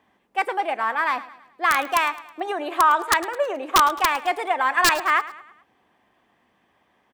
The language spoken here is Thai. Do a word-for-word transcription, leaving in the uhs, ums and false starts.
แกจะมาเดือดร้อนอะไรหลานแกมันอยู่ในท้องฉันมันไม่อยู่ในท้องแกแกจะเดือดร้อนอะไรคะ